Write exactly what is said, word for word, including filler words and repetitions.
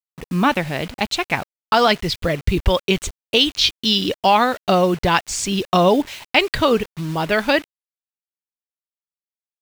motherhood at checkout. I like this bread, people. It's H E R O dot C O and code motherhood